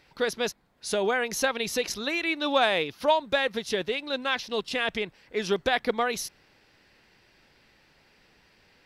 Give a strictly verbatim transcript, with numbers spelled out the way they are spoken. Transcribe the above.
Christmas. So wearing seventy-six, leading the way from Bedfordshire, the England national champion is Rebecca Murray.